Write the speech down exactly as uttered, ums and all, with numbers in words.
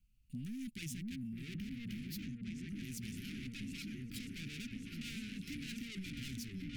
नयाँ पैसाका नोटहरू